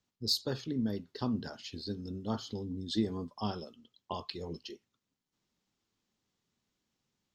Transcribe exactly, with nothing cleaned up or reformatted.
The specially made Cumdach is in the National Museum of Ireland, Archaeology.